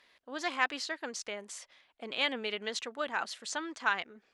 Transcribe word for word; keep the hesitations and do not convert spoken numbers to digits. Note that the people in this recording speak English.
It was a happy circumstance, and animated Mister Woodhouse for some time.